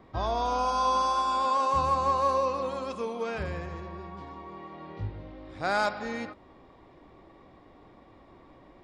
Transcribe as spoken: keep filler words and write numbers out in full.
all the way. Happy